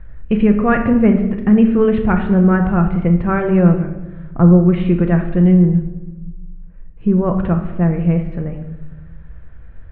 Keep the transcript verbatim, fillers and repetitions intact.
If you are quite convinced that any foolish passion on my part is entirely over, I will wish you good afternoon." He walked off very hastily.